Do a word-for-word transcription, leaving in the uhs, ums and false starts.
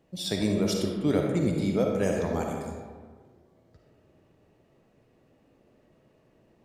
seguint l'estructura primitiva preromànica.